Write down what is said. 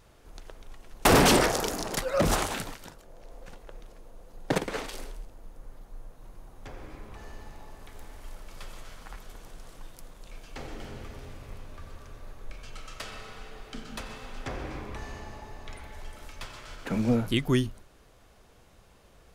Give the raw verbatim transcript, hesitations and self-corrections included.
Chỉ huy,